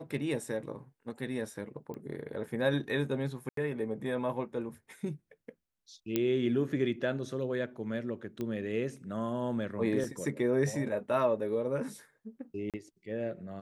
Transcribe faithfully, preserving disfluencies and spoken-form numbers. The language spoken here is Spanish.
no quería hacerlo, no quería hacerlo, porque al final él también sufría y le metía más golpe a Luffy. Sí, y Luffy gritando, solo voy a comer lo que tú me des. No, me Oye, rompí el sí se quedó corazón. deshidratado, ¿te acuerdas? Sí, se queda, no,